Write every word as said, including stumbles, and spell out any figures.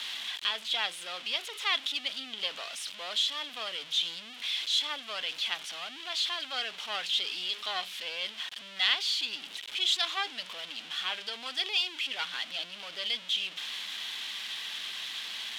از جذابیت ترکیب این لباس با شلوار جین، شلوار کتان و شلوار پارچه‌ای غافل نشید. پیشنهاد میکنیم هر دو مدل این پیراهن، یعنی مدل جیب